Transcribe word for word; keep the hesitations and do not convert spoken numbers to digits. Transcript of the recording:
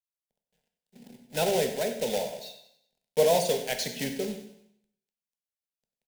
not only write the laws, but also execute them,